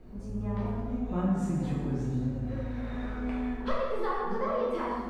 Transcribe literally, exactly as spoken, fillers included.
Ben de seni çok özledim. Hadi kızlar, bu kadar yeter.